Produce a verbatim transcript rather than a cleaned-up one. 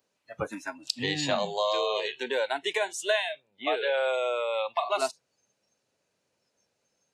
dapat sama-sama. Hmm. InsyaAllah. Itu, itu dia. Nantikan Slam yeah. pada empat belas